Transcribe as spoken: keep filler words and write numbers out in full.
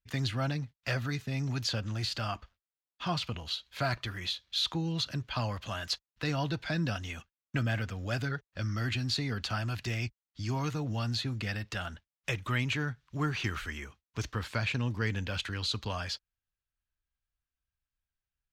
things running, everything would suddenly stop. Hospitals, factories, schools, and power plants, they all depend on you. No matter the weather, emergency, or time of day, you're the ones who get it done. At Grainger, we're here for you with professional-grade industrial supplies.